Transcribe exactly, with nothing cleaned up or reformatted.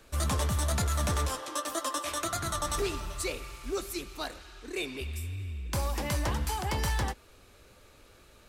DJ Lucifer remix.